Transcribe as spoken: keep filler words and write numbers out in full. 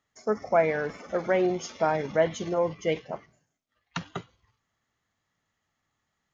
for choirs arranged by Reginald Jacobs.